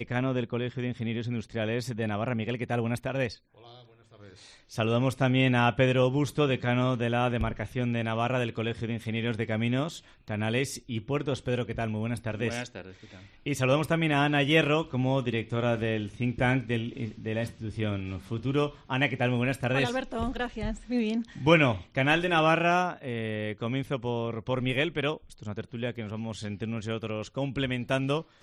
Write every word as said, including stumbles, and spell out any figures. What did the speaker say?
Decano del Colegio de Ingenieros Industriales de Navarra. Miguel, ¿qué tal? Buenas tardes. Hola, buenas tardes. Saludamos también a Pedro Busto, decano de la demarcación de Navarra del Colegio de Ingenieros de Caminos, Canales y Puertos. Pedro, ¿qué tal? Muy buenas tardes. Buenas tardes, ¿qué tal? Y saludamos también a Ana Hierro, como directora del think tank del, de la institución Futuro. Ana, ¿qué tal? Muy buenas tardes. Hola, Alberto. Gracias. Muy bien. Bueno, Canal de Navarra, eh, comienzo por, por Miguel, pero esto es una tertulia que nos vamos entre unos y otros complementando.